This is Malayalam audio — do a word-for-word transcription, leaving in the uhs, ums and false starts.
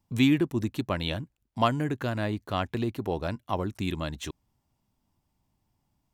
വീട് പുതുക്കിപ്പണിയാൻ, മണ്ണെടുക്കാനായി കാട്ടിലേക്ക് പോകാൻ അവൾ തീരുമാനിച്ചു.